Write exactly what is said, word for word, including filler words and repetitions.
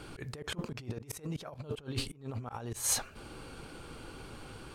der Clubmitglieder. Die sende ich auch natürlich Ihnen nochmal alles